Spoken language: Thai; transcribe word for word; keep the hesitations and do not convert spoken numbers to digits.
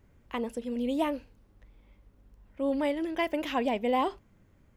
อ่านหนังสือพิมพ์วันนี้หรือยังรู้ไหมเรื่องนึงใกล้เป็นข่าวใหญ่ไปแล้ว